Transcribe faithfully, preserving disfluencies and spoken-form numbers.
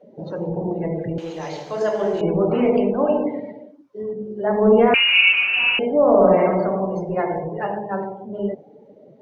sono i punti penitenziari. Cosa vuol dire? Vuol dire che noi lavoriamo nel cuore, non so come spiegare,